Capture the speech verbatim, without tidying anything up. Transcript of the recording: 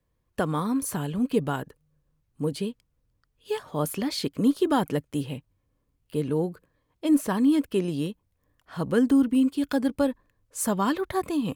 تمام سالوں کے بعد مجھے یہ حوصلہ شکنی کی بات لگتی ہے کہ لوگ انسانیت کے لیے ہبل دوربین کی قدر پر سوال اٹھاتے ہیں۔